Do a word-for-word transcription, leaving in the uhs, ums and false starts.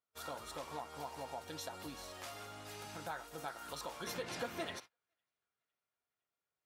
Let's go, let's go, come on, come on, come on, come on, finish that, please. Put it back up, put it back up, let's go. Good finish, good finish.